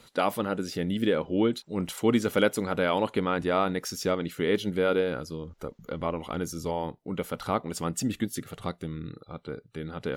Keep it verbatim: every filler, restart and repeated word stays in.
Davon hat er sich ja nie wieder erholt. Und vor dieser Verletzung hat er ja auch noch gemeint, ja, nächstes Jahr, wenn ich Free Agent werde, also da, er war da noch eine Saison unter Vertrag und es war ein ziemlich günstiger Vertrag, den hatte, den hatte er